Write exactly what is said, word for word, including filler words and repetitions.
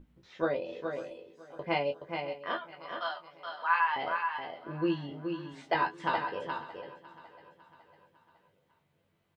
friends. Okay, okay. I don't give a fuck why we we stop talking.